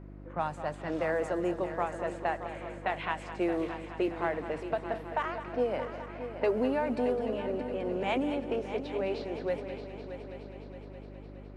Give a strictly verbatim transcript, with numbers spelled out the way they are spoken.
process, and there is a legal process that, that has to be part of this. But the fact is that we are dealing in, in many of these situations with